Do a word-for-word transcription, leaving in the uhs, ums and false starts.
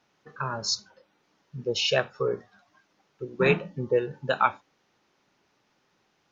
asked the shepherd to wait until the afternoon.